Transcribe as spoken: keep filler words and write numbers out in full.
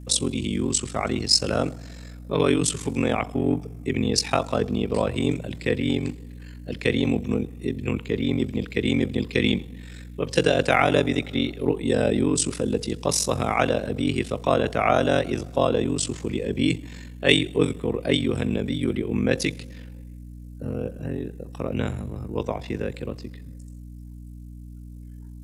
رسوله يوسف عليه السلام، وهو يوسف بن يعقوب ابن إسحاق ابن إبراهيم الكريم الكريم ابن ابن الكريم ابن الكريم ابن الكريم. وابتدأ تعالى بذكر رؤيا يوسف التي قصها على أبيه، فقال تعالى: إذ قال يوسف لأبيه، أي اذكر أيها النبي لأمتك. قرأناها، وضع في ذاكرتك.